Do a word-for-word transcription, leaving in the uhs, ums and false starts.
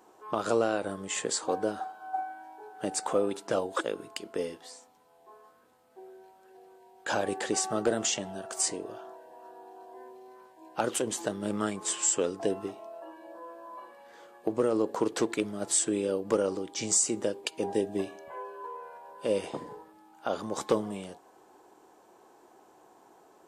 აღლა არა მიშვეს ხო და მეც ქვევით დაუყევი კი ბებს ქარიქრის მაგრამ შენ არ გცივა არ წვიმს და მე მაინც ვსველდები უბრალო ქურთუკი მაცვია უბრალო ჯინსი და კედები ე აღმოხდომია